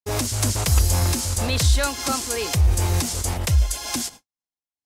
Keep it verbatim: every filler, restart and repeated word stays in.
Mission complete.